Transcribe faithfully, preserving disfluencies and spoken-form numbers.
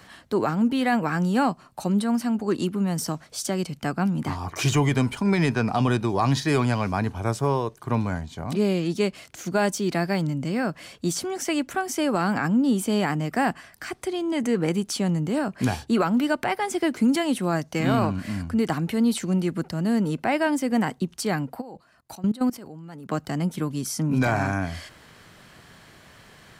또 왕비랑 왕이요 검정상복을 입으면서 시작이 됐다고 합니다. 아, 귀족이든 평민이든 아무래도 왕실의 영향을 많이 받아서 그런 모양이죠. 예, 이게 두 가지 일화가 있는데요. 이 십육 세기 프랑스의 왕 앙리 이 세의 아내가 카트린 드 메디치였는데요. 네. 이 왕비가 빨간색을 굉장히 좋아했대요. 음, 음. 근데 남편이 죽은 뒤부터는 이 빨간색은 입지 않고 검정색 옷만 입었다는 기록이 있습니다. 네.